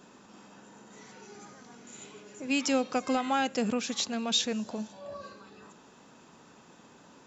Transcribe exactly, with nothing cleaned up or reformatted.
видео как ломают игрушечную машинку.